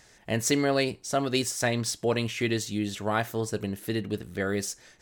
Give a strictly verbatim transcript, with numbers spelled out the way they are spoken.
And similarly, some of these same sporting shooters used rifles that have been fitted with various